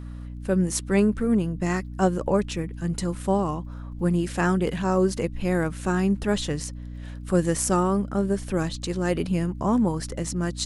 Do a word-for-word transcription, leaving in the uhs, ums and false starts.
from the spring pruning back of the orchard until fall, when he found it housed a pair of fine thrushes, for the song of the thrush delighted him almost as much